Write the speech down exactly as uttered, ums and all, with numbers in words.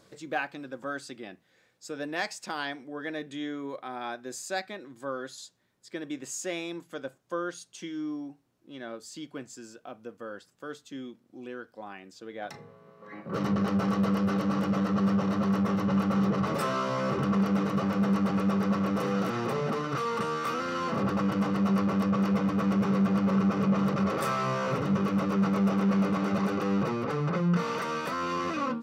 Get you back into the verse again. So the next time we're going to do uh, the second verse. It's going to be the same for the first two, you know, sequences of the verse, the first two lyric lines. So we got.